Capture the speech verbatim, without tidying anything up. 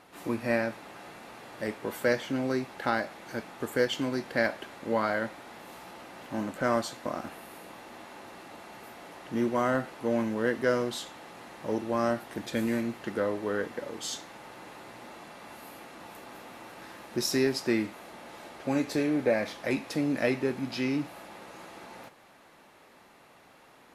we have a professionally tight, a professionally tapped wire on the power supply. New wire going where it goes, old wire continuing to go where it goes. This is the twenty-two dash eighteen A W G